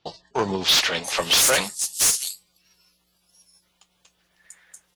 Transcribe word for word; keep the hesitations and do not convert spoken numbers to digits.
remove string from string.